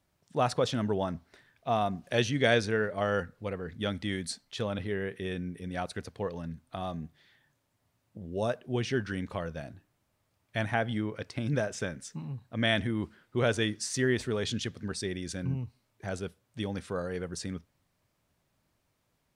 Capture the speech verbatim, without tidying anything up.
last question, number one. Um, as you guys are, are whatever, young dudes chilling here in, in the outskirts of Portland, um, what was your dream car then? And have you attained that since? Mm. A man who, who has a serious relationship with Mercedes and mm. has a, the only Ferrari I've ever seen with